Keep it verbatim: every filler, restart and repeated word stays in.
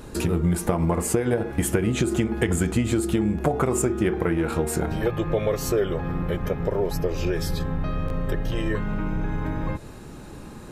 Над местам Марселя, историческим, экзотическим, по красоте проехался. Еду по Марселю, это просто жесть. Такие